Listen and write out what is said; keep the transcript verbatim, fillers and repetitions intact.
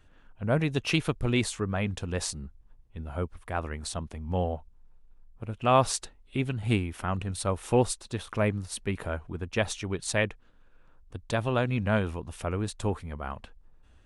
and only the chief of police remained to listen, in the hope of gathering something more. But at last even he found himself forced to disclaim the speaker with a gesture which said, "The devil only knows what the fellow is talking about."